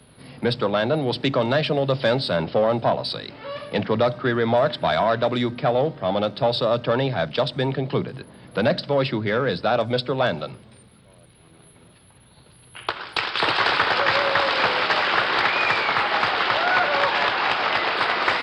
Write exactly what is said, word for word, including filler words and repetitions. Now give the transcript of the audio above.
Mister Landon will speak on national defense and foreign policy. Introductory remarks by R W Kello, prominent Tulsa attorney, have just been concluded. The next voice you hear is that of Mister Landon.